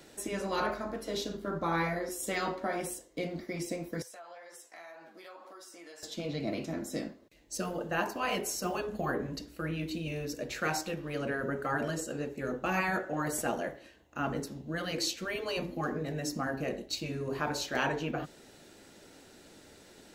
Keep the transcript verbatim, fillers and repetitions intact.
He has a lot of competition for buyers, sale price increasing for sellers, and we don't foresee this changing anytime soon. So that's why it's so important for you to use a trusted realtor regardless of if you're a buyer or a seller. Um, it's really extremely important in this market to have a strategy behind